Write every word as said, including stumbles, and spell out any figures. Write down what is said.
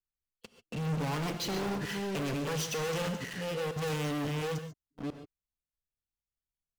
you wanted to and you're frustrated, then